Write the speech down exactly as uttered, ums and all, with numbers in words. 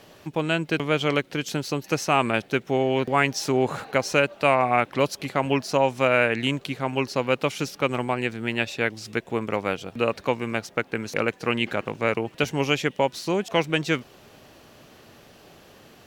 Komponenty w rowerze elektrycznym są te same, typu łańcuch, kaseta, klocki hamulcowe, linki hamulcowe, to wszystko normalnie wymienia się jak w zwykłym rowerze. Dodatkowym aspektem jest elektronika roweru. Też może się popsuć, koszt będzie